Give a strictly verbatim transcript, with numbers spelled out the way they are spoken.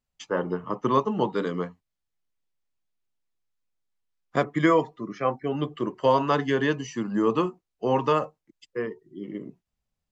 işlerdi. Hatırladın mı o dönemi? Ha, playoff turu, şampiyonluk turu, puanlar yarıya düşürülüyordu. Orada işte e,